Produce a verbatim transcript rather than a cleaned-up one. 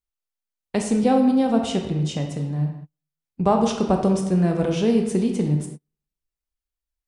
А семья у меня вообще примечательная. Бабушка потомственная ворожея и целительница.